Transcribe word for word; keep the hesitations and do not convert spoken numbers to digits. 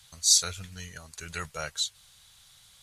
uncertainly onto their backs.